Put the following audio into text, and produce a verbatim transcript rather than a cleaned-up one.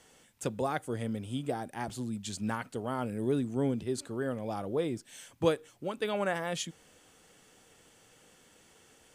to block for him, and he got absolutely just knocked around, and it really ruined his career in a lot of ways. But one thing I want to ask you,